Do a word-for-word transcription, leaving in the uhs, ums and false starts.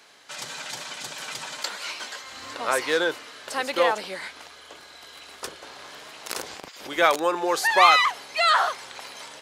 Okay. All right, get in. Time Let's to get go. out of here. We got one more spot.